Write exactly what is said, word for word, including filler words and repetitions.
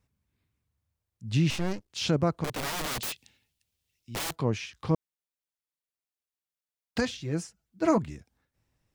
Dzisiaj trzeba kontrolować jakość. Też jest drogie.